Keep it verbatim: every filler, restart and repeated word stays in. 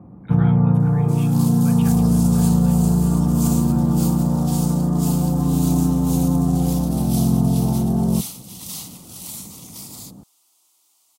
Crown of Creation by Jackson Family.